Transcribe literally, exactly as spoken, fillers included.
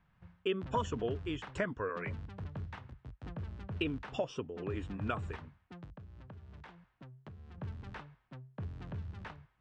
Impossible is temporary. Impossible is nothing.